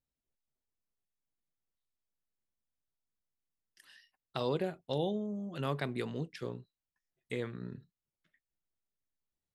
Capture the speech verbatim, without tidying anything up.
Ahora, oh, no, cambió mucho. Em,